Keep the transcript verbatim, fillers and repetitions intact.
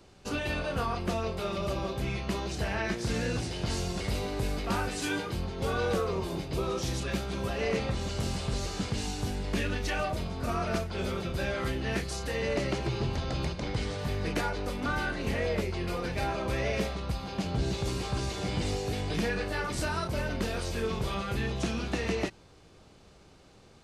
Living off of the people's taxes. By the soup, whoa, whoa, she slipped away. Billy Joe caught up to her the very next day. They got the money, hey, you know they got away. They're headed down south and they're still running today.